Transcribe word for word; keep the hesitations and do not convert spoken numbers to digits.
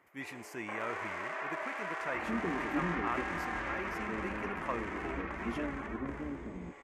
Vision C E O here with a quick invitation to become part of this amazing beacon of hope called Vision.